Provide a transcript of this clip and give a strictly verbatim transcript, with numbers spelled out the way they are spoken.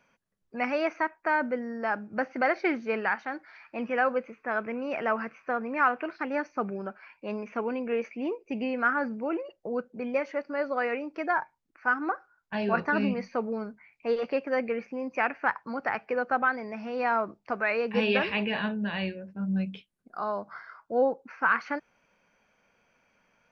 ما هي ثابتة بال... بس بلاش الجل، عشان انت لو بتستخدميه لو هتستخدميه على طول خليها الصابونة. يعني صابون جريسلين تجيبي معاها زبولي وتبليها شوية مية صغيرين كده، فاهمة؟ ايوه وهتاخدي من اوكي. الصابون. هي كده كده جريسلين انت عارفة متأكدة طبعا ان هي طبيعية هي جدا. حاجة آمنة، ايوه فاهمك. اه. وعشان